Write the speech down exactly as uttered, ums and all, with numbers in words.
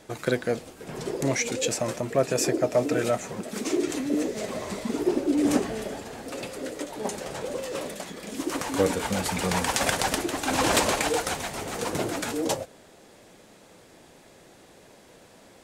Cred că nu știu ce s-a întâmplat, i-a secat al treilea fund. Foarte frumos într-adevăr.